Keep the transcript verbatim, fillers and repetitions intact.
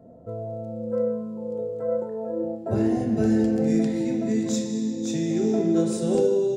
When when you hit it, she you know so.